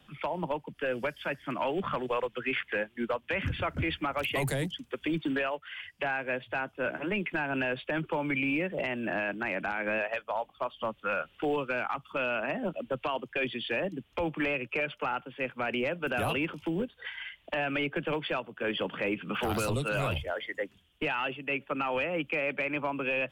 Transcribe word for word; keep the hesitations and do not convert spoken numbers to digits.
val, maar ook op de website van Oog. Alhoewel dat bericht uh, nu wat weggezakt is. Maar als je okay. even zoekt, dan vind je hem wel. Daar uh, staat uh, een link naar een uh, stemformulier. En uh, nou ja, daar uh, hebben we alvast wat uh, voor uh, afge, hè, bepaalde keuzes. Hè. De populaire kerstplaten, zeg maar, die hebben we daar ja. al ingevoerd. Uh, maar je kunt er ook zelf een keuze op geven. Bijvoorbeeld ja, uh, als, je, als je denkt... Ja, als je denkt van nou, hè, ik heb een of andere